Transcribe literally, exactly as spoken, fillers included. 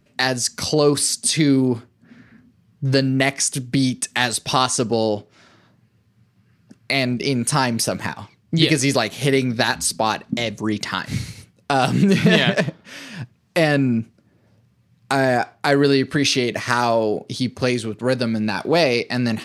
as close to the next beat as possible and in time somehow. Yeah. Because he's like hitting that spot every time. Um, yeah. And I I really appreciate how he plays with rhythm in that way. And then